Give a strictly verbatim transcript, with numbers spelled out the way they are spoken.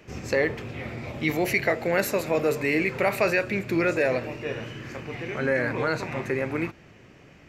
certo? E vou ficar com essas rodas dele pra fazer a pintura dela. Olha, mano, essa ponteirinha é bonita.